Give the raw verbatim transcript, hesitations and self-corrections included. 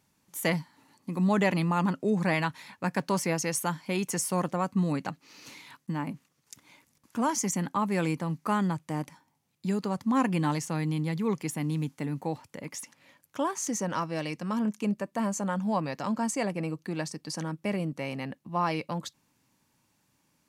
se niin kuin modernin maailman uhreina, vaikka tosiasiassa he itse sortavat muita. Näin. Klassisen avioliiton kannattajat joutuvat marginalisoinnin ja julkisen nimittelyn kohteeksi. Klassisen avioliiton, mä haluan nyt kiinnittää tähän sanan huomiota. Onkohan sielläkin niin kuin kyllästytty sanan perinteinen vai onko